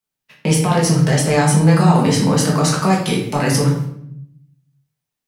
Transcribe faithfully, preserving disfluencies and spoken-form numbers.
niistä parisuhteista jää semmoinen kaunis muisto, koska kaikki parisuhteet